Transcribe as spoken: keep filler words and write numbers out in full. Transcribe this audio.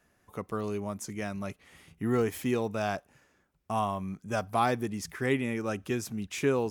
woke up early once again. Like you really feel that um, that vibe that he's creating. It like gives me chills.